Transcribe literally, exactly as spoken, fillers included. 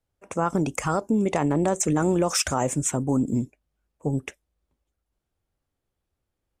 waren die Karten miteinander zu langen Lochstreifen verbunden.